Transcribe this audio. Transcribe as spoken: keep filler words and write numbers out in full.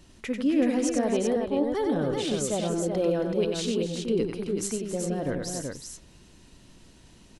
Tregear has got in at Polpenno, she said on the day on which she and the Duke had received their letters.